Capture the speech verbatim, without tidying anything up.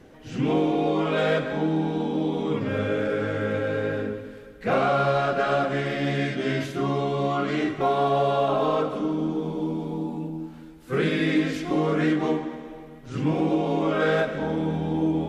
Žmule pune, kada vidiš tu lipotu, frišku ribu, žmule pune.